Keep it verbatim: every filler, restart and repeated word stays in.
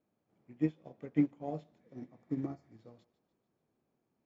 reduce operating costs, and optimize resources.